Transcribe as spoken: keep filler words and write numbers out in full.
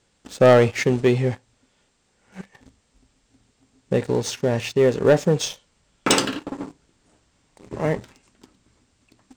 Sorry, shouldn't be here. Make a little scratch there as a reference. Alright.